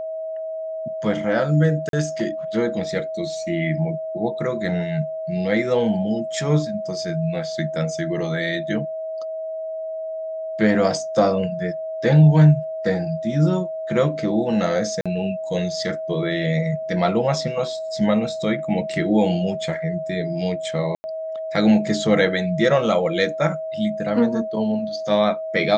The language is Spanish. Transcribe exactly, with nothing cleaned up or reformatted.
Pues realmente es que yo de conciertos sí, muy poco, creo que n- no he ido a muchos, entonces no estoy tan seguro de ello, pero hasta donde tengo entendido, creo que hubo una vez en un concierto de, de Maluma, si, no, si mal no estoy, como que hubo mucha gente, mucho, o sea, como que sobrevendieron la boleta y literalmente Ujú. todo el mundo estaba pegado